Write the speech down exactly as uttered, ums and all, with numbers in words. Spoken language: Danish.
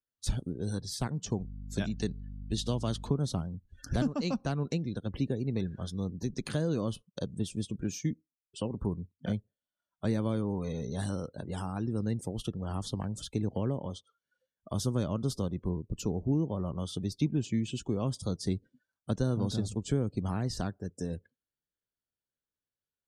hvad hedder det, sangtung, fordi ja. den består faktisk kun af sange. Der er nogle, en, der er nogle enkelte replikker indimellem og sådan noget. Det, det krævede jo også, at hvis, hvis du blev syg, så var du på den. Ja. Ikke? Og jeg var jo, jeg havde, jeg har aldrig været med i en forestilling, hvor jeg har haft så mange forskellige roller også. Og så var jeg understudy på, på to af hovedrollerne også, så hvis de blev syge, så skulle jeg også træde til. Og der havde vores okay. instruktør, Kim Harry, sagt, at uh,